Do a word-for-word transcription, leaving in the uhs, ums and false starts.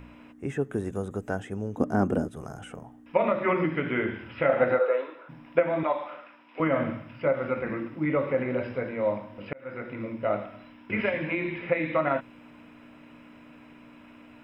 és a közigazgatási munka ábrázolása. Vannak jól működő szervezeteink, de vannak olyan szervezetek, hogy újra kell éleszteni a szervezeti munkát. tizenhét helyi tanács